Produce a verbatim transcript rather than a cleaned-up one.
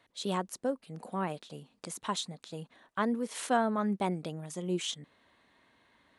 She had spoken quietly, dispassionately, and with firm unbending resolution.